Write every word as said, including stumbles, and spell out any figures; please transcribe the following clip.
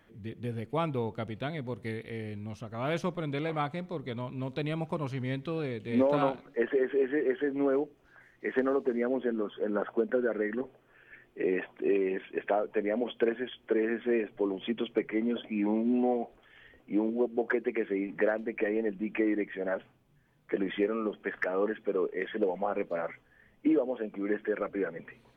de, ¿desde cuándo, capitán? Porque eh, nos acaba de sorprender la imagen porque no no teníamos conocimiento de, de no, esta... No, ese, ese, ese es nuevo, ese no lo teníamos en los en las cuentas de arreglo. Este, es, está, teníamos tres, tres espoloncitos pequeños y uno y un boquete que se, grande que hay en el dique direccional, que lo hicieron los pescadores, pero ese lo vamos a reparar y vamos a incluir este rápidamente.